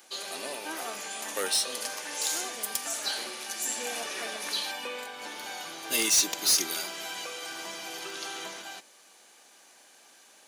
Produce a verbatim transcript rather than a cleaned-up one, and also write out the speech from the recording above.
ano, person. Naisip ko sila.